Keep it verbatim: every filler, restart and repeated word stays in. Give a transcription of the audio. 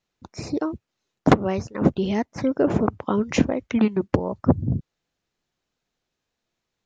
Hier verweisen auf die Herzöge von Braunschweig-Lüneburg.